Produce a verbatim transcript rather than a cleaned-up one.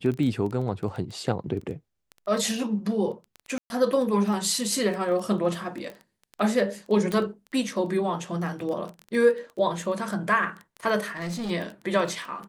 就壁球跟网球很像，对不对？呃，其实不，就是它的动作上细细节上有很多差别，而且我觉得壁球比网球难多了，因为网球它很大，它的弹性也比较强，